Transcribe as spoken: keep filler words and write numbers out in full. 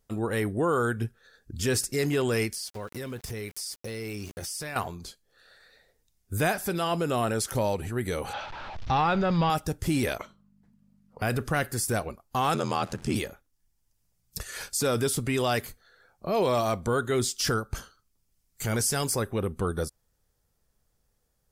where a word just emulates or imitates a, a sound. That phenomenon is called, here we go, onomatopoeia. I had to practice that one, onomatopoeia. So this would be like, oh, a bird goes chirp. Kind of sounds like what a bird does.